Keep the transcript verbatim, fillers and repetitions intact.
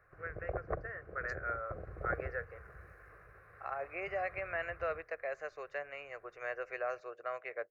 का सोचा है बड़े आगे जाके? आगे जाके मैंने तो अभी तक ऐसा सोचा नहीं है कुछ। मैं तो फिलहाल सोच रहा हूँ कि